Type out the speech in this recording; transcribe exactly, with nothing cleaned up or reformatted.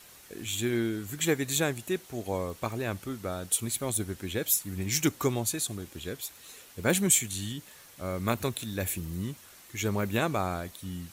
je, vu que je l'avais déjà invité pour euh, parler un peu bah, de son expérience de B P J E P S, il venait juste de commencer son B P J E P S, et bah, je me suis dit, euh, maintenant qu'il l'a fini, que j'aimerais bien bah, qu'il